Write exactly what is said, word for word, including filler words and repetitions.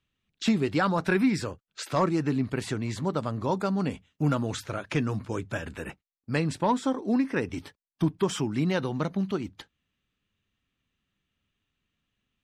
Ci vediamo a Treviso. Storie dell'impressionismo da Van Gogh a Monet. Una mostra che non puoi perdere. Main sponsor Unicredit. Tutto su lineadombra punto it.